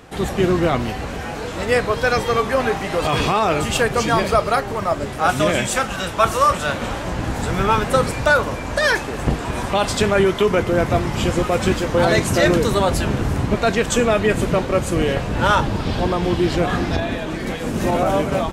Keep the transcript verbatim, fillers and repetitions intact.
To z pierogami. Nie, nie, bo teraz dorobiony bigos. Aha. Dzisiaj to miałem zabrakło nawet. A to osiemdziesiąt, to jest bardzo dobrze. Że my mamy to pełno. Tak jest. Patrzcie na YouTube, to ja tam się zobaczycie, bo ale ja gdzie my to zobaczymy? No ta dziewczyna wie, co tam pracuje. A. Ona mówi, że... Dobra.